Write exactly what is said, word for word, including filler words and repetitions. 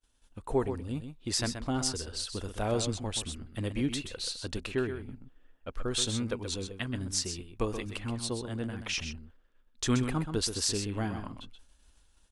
Accordingly, he sent Placidus with a thousand horsemen, and Ebutius, a decurion, a person that was of eminency both in counsel and in action, to encompass the city round.